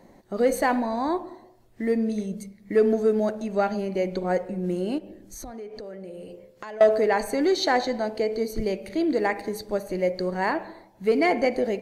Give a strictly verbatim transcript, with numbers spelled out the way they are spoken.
Récemment, le M I D, le Mouvement ivoirien des droits humains, s'en étonnait, alors que la cellule chargée d'enquêter sur les crimes de la crise post-électorale venait d'être